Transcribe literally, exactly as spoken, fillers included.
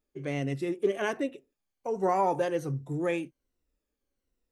advantage. And, and I think overall that is a great